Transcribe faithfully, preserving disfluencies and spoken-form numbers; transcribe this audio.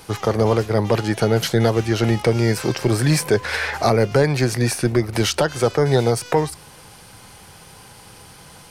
W Karnawale gram bardziej tanecznie, nawet jeżeli to nie jest utwór z listy, ale będzie z listy, gdyż tak zapewnia nas polski